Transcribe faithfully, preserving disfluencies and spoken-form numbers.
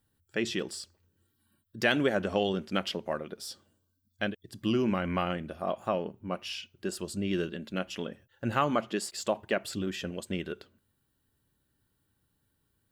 face shields. Then we had the whole international part of this. And it blew my mind how, how much this was needed internationally and how much this stopgap solution was needed.